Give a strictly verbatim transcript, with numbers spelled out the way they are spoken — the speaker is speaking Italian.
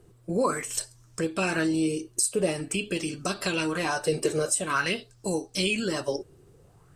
Worth prepara gli studenti per il Baccalaureato Internazionale o A-Level.